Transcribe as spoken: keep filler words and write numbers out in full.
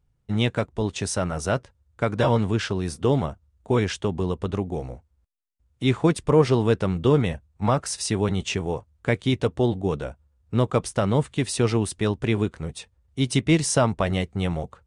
Не как полчаса назад, когда он вышел из дома, кое-что было по-другому. И хоть прожил в этом доме Макс всего ничего, какие-то полгода, но к обстановке все же успел привыкнуть, и теперь сам понять не мог,